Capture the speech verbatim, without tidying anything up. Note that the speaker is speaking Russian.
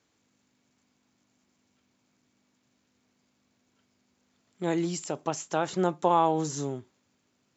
алиса поставь на паузу